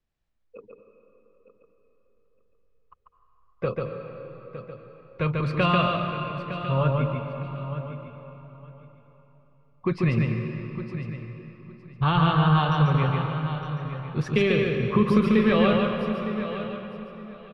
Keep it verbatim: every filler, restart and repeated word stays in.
तो तब उसका बहुत ही कुछ नहीं कुछ नहीं हाँ हाँ हाँ हाँ समझ गया। उसके खूबसूरती में और